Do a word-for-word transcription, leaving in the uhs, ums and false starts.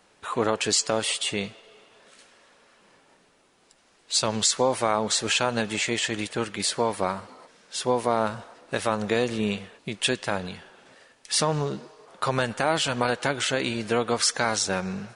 uroczystości są słowa usłyszane w dzisiejszej liturgii, słowa, słowa Ewangelii i czytań. Są komentarzem, ale także i drogowskazem